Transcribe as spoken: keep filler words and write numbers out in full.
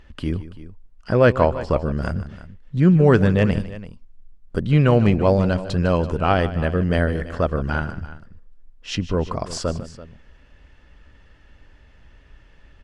You, I like all clever men, you more than any, but you know me well enough to know that I'd never marry a clever man. She broke off suddenly.